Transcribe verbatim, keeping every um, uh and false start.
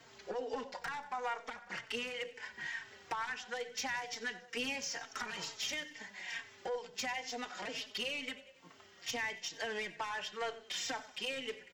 Ол от апалар тапыр келіп, башны чайчыны бес қырышчыт, ол чайчыны қырыш келіп, чайчыны башны тұсап келіп,